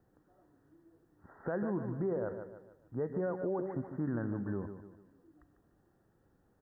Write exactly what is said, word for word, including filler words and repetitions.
Салют, Сбер, я тебя очень сильно люблю.